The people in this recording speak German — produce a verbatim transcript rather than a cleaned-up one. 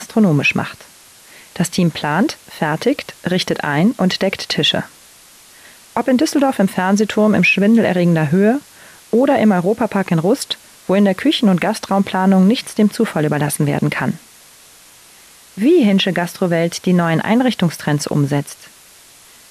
gastronomisch macht. Das Team plant, fertigt, richtet ein und deckt Tische. Ob in Düsseldorf im Fernsehturm im schwindelerregender Höhe oder im Europapark in Rust, wo in der Küchen- und Gastraumplanung nichts dem Zufall überlassen werden kann. Wie Hinsche Gastrowelt die neuen Einrichtungstrends umsetzt,